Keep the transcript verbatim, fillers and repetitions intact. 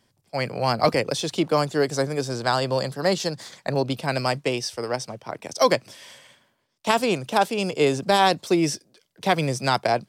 point one. Okay, let's just keep going through it because I think this is valuable information and will be kind of my base for the rest of my podcast. Okay. Caffeine. Caffeine is bad. Please, caffeine is not bad.